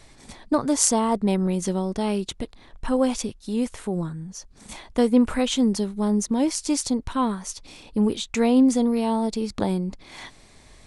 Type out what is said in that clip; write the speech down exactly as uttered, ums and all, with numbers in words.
Not the sad memories of old age, but poetic, youthful ones, those impressions of one's most distant past in which dreams and realities blend.